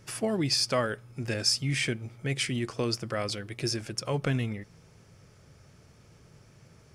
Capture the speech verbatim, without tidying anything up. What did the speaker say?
Before we start this, you should make sure you close the browser, because if it's open and you're